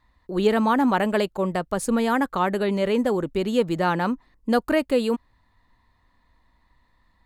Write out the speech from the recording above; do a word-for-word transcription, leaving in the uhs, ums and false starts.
உயரமான மரங்களைக் கொண்ட பசுமையான காடுகள் நிறைந்த ஒரு பெரிய விதானம் நொக்ரெக்கையும்